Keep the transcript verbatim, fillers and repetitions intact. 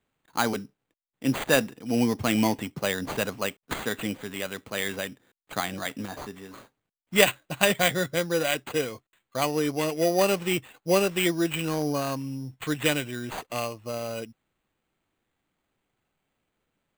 I would, instead, when we were playing multiplayer, instead of, like, searching for the other players, I'd try and write messages. Yeah, I, I remember that, too. Probably one, well, one of the one of the original um, progenitors of uh,